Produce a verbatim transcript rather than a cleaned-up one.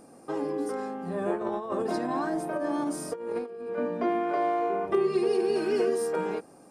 They're all just the same.